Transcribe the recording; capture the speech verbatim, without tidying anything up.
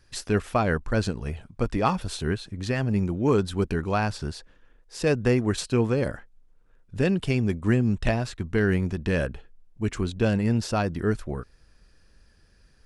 their fire presently, but the officers, examining the woods with their glasses, said they were still there. Then came the grim task of burying the dead, which was done inside the earthwork.